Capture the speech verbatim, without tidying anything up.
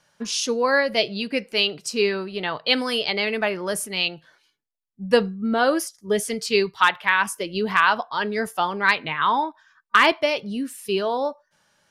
I'm sure that you could think to, you know, Emily and anybody listening, the most listened to podcast that you have on your phone right now, I bet you feel